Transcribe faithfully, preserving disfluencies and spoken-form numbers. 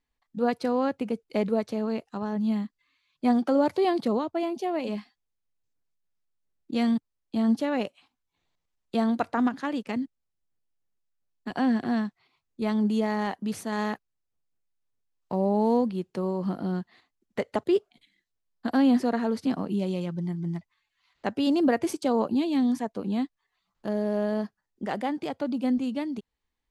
Dua cowok, tiga eh dua cewek awalnya. Yang keluar tuh yang cowok apa yang cewek ya? Yang yang cewek, yang pertama kali kan? Heeh, heeh. Yang dia bisa, oh gitu, heeh. T- Tapi heeh, yang suara halusnya, oh iya iya iya benar-benar. Tapi ini berarti si cowoknya yang satunya eh nggak ganti atau diganti-ganti?